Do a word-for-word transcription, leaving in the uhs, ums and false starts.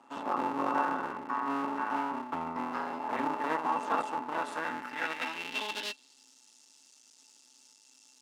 entremos a su presencia dándole